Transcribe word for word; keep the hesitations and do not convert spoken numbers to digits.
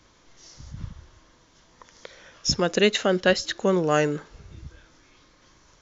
смотреть фантастику онлайн